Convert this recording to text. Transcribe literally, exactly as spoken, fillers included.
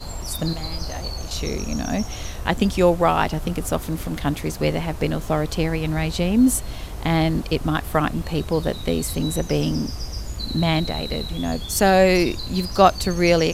It's the mandate issue, you know. I think you're right. I think it's often from countries where there have been authoritarian regimes, and it might frighten people that these things are being mandated, you know. So you've got to really